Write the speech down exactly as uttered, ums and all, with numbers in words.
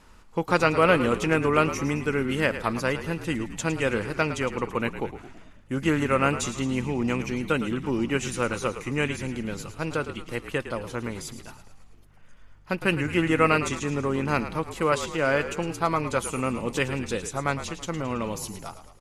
후카 장관은 여진에 놀란 주민들을 위해 밤사이 텐트 육천 개를 해당 지역으로 보냈고 육 일 일어난 지진 이후 운영 중이던 일부 의료시설에서 균열이 생기면서 환자들이 대피했다고 설명했습니다. 한편 육 일 일어난 지진으로 인한 터키와 시리아의 총 사망자 수는 어제 현재 사만 칠천 명을 넘었습니다.